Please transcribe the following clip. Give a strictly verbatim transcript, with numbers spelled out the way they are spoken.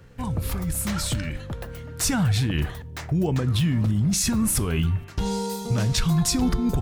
放飞思绪，假日我们与您相随。南昌交通广